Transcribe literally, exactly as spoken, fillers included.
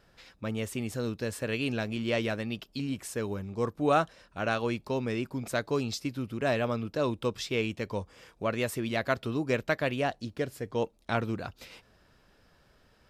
Baina ezin izan dute zer egin, langilea jadenik hilik zegoen. Gorpua Aragoiko Medikuntzako Institutura eraman dute autopsia egiteko. Guardia Zibilak hartu du gertakaria ikertzeko ardura.